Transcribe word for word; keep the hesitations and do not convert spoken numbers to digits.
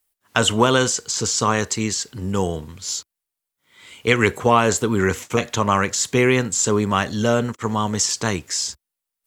as well as society's norms. It requires that we reflect on our experience so we might learn from our mistakes.